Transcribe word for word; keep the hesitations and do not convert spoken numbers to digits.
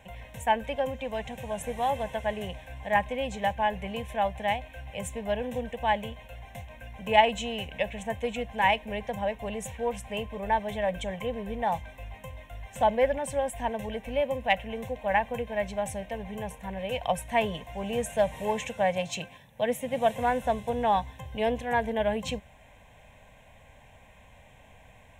शांति committee बैठक बसिब। गतकाली राति जिलापाल Dilip Routray, SP Varun गुंटुपाली, DIG doctor Satyajit नायक मिलित भाव पुलिस फोर्स नहीं पुराना बजार अंचल में विभिन्न संवेदनशील स्थान बुली और पेट्रोलिंग को कड़ाकड़ी सहित विभिन्न स्थान में अस्थायी पुलिस पोस्ट कर परिस्थिति वर्तमान संपूर्ण नियंत्रणाधीन रही।